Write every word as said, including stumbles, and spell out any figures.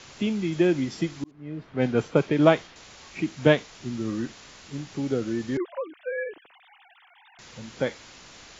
team leader received good news when the satellite tripped back in the, into the radio contact